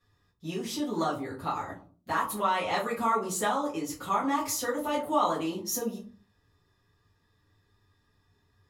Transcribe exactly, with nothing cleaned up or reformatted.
You should love your car. That's why every car we sell is CarMax certified quality, so you...